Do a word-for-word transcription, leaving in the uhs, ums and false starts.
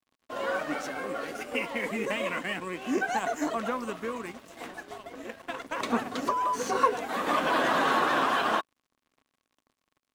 He's hanging around with, on top of the building.